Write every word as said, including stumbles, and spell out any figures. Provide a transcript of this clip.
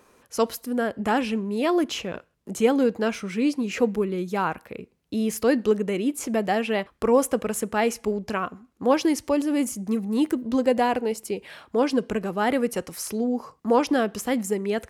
Собственно, даже мелочи делают нашу жизнь еще более яркой. И стоит благодарить себя даже просто просыпаясь по утрам. Можно использовать дневник благодарностей, можно проговаривать это вслух, можно писать в заметках